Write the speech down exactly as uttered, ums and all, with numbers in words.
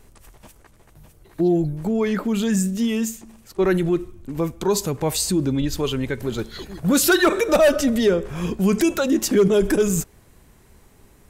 Ого, их уже здесь. Скоро они будут просто повсюду, мы не сможем никак выжить. Гусенек, на тебе! Вот это они тебе наказали.